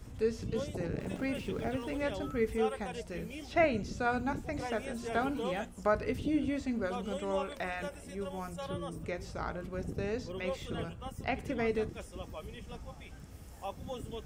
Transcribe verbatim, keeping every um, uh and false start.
This is still in preview. Everything that's in preview can still change, so nothing's set in stone here. But if you're using version control and you want to get started with this, make sure activate it.